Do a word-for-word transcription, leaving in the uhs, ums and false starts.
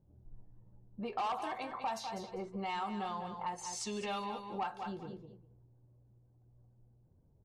The author in question is now known as Pseudo-Waqidi.